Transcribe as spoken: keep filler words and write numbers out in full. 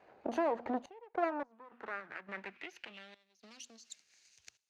Джой, включи рекламный сбор про одна подписка, моя возможность.